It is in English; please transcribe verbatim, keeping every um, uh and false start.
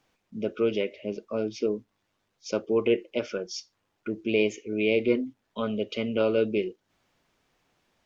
The project has also supported efforts to place Reagan on the ten dollar bill.